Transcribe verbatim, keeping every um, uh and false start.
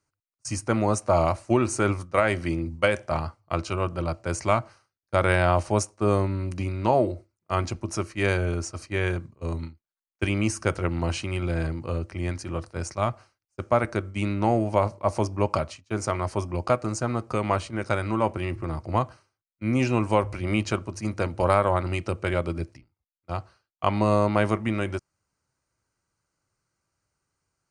sistemul ăsta full self-driving, beta al celor de la Tesla, care a fost um, din nou, a început să fie, să fie um, trimis către mașinile uh, clienților Tesla, se pare că din nou va, a fost blocat. Și ce înseamnă a fost blocat? Înseamnă că mașinile care nu l-au primit până acum nici nu-l vor primi, cel puțin temporar, o anumită perioadă de timp. Da? Am uh, mai vorbit noi de